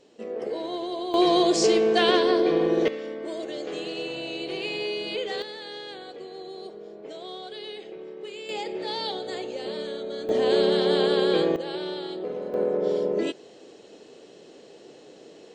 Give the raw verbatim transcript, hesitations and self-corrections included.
잊고 싶다 옳은 일이라고 너를 위해 떠나야만 한다고